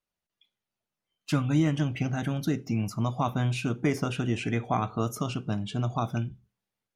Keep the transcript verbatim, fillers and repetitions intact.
整个验证平台中最顶层的划分是被测设计实例化和测试本身的划分。